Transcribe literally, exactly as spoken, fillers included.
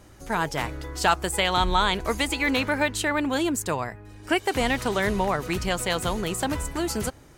project. Shop the sale online or visit your neighborhood Sherwin-Williams store. Click the banner to learn more. Retail sales only. Some exclusions.